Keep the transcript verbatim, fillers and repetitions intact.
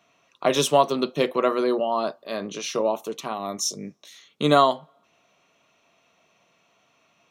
I just want them to pick whatever they want and just show off their talents. And, you know,